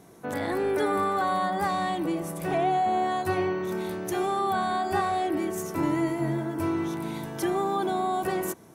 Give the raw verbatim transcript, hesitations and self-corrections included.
Denn du allein bist herrlich, du allein bist würdig, du nur bist